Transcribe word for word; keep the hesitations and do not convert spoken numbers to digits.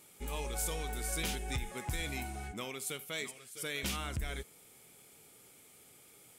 Oh, the soul's the sympathy, but then he noticed her face. Same eyes got it.